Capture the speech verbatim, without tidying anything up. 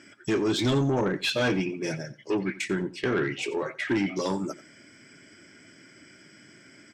It was no more exciting than an overturned carriage or a tree blown up.